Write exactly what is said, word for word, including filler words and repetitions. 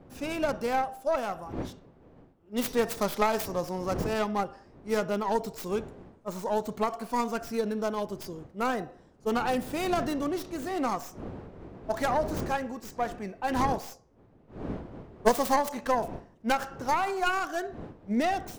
Fehler, der vorher war. Nicht, nicht jetzt Verschleiß oder so und sagst, hey, mal, hier, dein Auto zurück. Hast das Auto platt gefahren, sagst hier, nimm dein Auto zurück. Nein, sondern ein Fehler, den du nicht gesehen hast. Okay, Auto ist kein gutes Beispiel. Ein Haus. Du hast das Haus gekauft. Nach drei Jahren merkst